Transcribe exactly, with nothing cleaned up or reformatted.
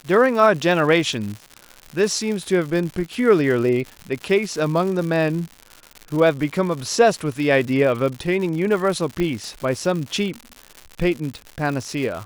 During our generation, this seems to have been peculiarly the case among the men who have become obsessed with the idea of obtaining universal peace by some cheap, patent panacea.